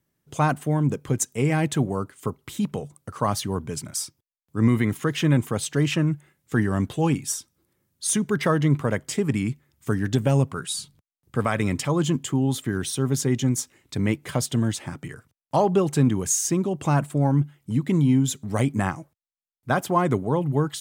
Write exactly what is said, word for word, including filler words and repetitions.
platform that puts A I to work for people across your business, removing friction and frustration for your employees, supercharging productivity for your developers, providing intelligent tools for your service agents to make customers happier, all built into a single platform you can use right now. That's why the world works